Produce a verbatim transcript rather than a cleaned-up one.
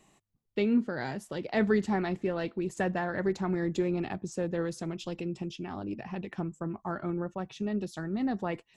thing for us. Like every time I feel like we said that, or every time we were doing an episode, there was so much like intentionality that had to come from our own reflection and discernment of like,